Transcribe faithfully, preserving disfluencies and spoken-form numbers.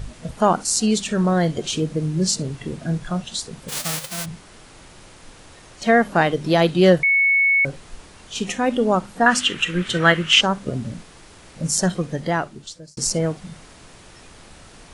A thought seized her mind that she had been listening to it unconsciously for some time. Terrified at the idea of she tried to walk faster to reach a lighted shop window, and settle the doubt which thus assailed her.